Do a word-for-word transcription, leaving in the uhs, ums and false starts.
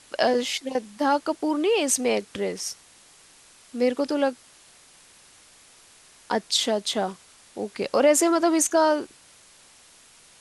अ, श्रद्धा कपूर नहीं है इसमें एक्ट्रेस? मेरे को तो लग। अच्छा अच्छा। ओके, और ऐसे मतलब इसका